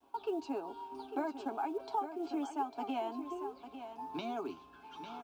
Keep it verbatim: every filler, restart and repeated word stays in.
Talking to? Bertram, are you talking to yourself again? Mary.